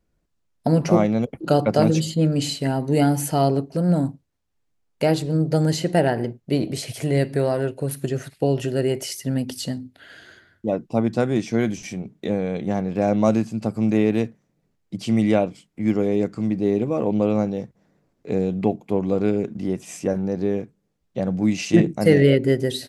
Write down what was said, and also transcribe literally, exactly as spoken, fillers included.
Ama çok Aynen öyle. gaddar Dikkatimi bir çek. şeymiş ya. Bu yani sağlıklı mı? Gerçi bunu danışıp herhalde bir, bir şekilde yapıyorlardır koskoca futbolcuları yetiştirmek için. Ya tabii tabii şöyle düşün. Ee, yani Real Madrid'in takım değeri iki milyar euroya yakın bir değeri var. Onların hani e, doktorları, diyetisyenleri, yani bu işi Üst hani seviyededir.